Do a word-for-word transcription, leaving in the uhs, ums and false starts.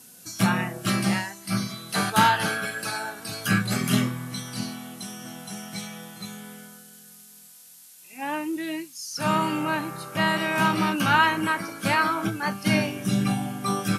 Finally at the bottom of the list. And it's so much better on my mind not to count my days.